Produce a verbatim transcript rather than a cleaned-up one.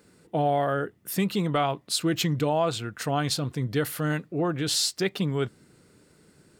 are thinking about switching D A Ws or trying something different or just sticking with